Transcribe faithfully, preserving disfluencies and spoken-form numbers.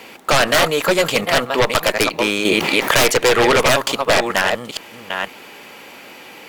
ก่อนหน้านี้เขายังเห็นทันตัวปกติดีใครจะไปรู้หรอกว่าเขาคิดแบบนั้น